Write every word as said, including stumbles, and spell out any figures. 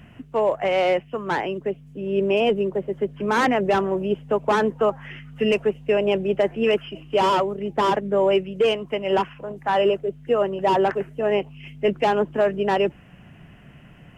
Eh, insomma, in questi mesi, in queste settimane abbiamo visto quanto sulle questioni abitative ci sia un ritardo evidente nell'affrontare le questioni, dalla questione del piano straordinario